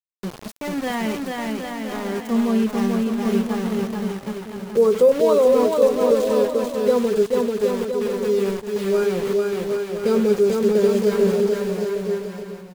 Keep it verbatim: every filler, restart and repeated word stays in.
现在呃周末一般周末一般我周末的话周末的话要么就要么就要么就户外，要么就是在家里。